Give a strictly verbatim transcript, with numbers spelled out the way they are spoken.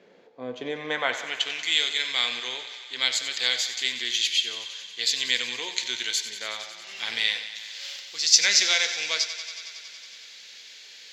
어, 주님의 말씀을 존귀히 여기는 마음으로 이 말씀을 대할 수 있게 인도해 주십시오. 예수님의 이름으로 기도드렸습니다. 아멘. 혹시 지난 시간에 공부하신